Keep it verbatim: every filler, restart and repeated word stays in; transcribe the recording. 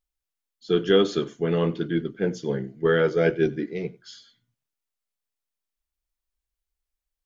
So Joseph went on to do the penciling, whereas I did the inks.